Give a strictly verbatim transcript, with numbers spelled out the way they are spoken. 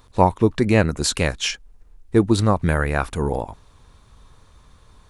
Locke looked again at the sketch. It was not Mary after all.